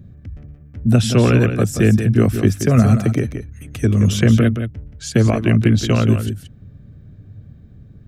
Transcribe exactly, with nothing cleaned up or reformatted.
da sole dei pazienti più affezionati che mi chiedono sempre se vado in pensione difficile.